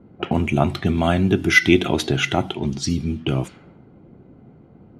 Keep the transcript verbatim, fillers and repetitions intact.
und Landgemeinde besteht aus der Stadt und sieben Dörfern.